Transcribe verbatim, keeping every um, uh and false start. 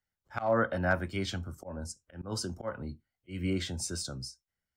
power and navigation performance, and most importantly, aviation systems.